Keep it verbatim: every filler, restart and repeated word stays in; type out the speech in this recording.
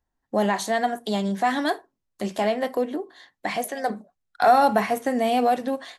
ولا عشان انا مس- يعني فاهمة الكلام ده كله. بحس ان اه بحس ان هي برضو